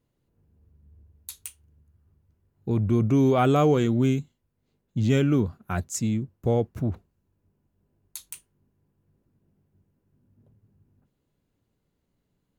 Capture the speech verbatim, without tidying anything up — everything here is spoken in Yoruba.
Òdòdó aláwọ̀ ewé, yẹ́lò àti pọ́pù.